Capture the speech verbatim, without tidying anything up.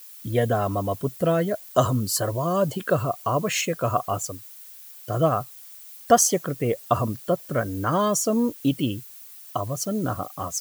यदा मम पुत्राय अहं सर्वाधिकः आवश्यकः आसं तदा तस्य कृते अहं तत्र नासम् इति अवसन्नः आसम्।